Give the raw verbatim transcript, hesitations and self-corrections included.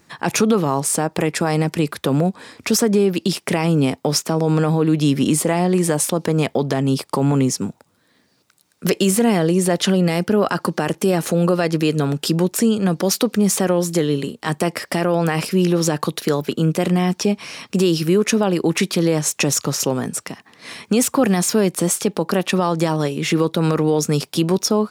A čudoval sa, prečo aj napriek tomu, čo sa deje v ich krajine, ostalo mnoho ľudí v Izraeli zaslepene oddaných komunizmu. V Izraeli začali najprv ako partia fungovať v jednom kibuci, no postupne sa rozdelili a tak Karol na chvíľu zakotvil v internáte, kde ich vyučovali učitelia z Československa. Neskôr na svojej ceste pokračoval ďalej životom v rôznych kibucoch